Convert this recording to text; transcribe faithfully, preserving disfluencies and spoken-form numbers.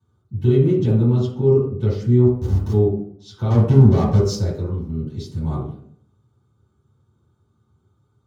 دوٚیمہِ جنگہِ منٛز کوٚر دۄشوٕیو فوجو سکاؤٹنگ باپتھ سائیکلن ہُنٛد استعمال۔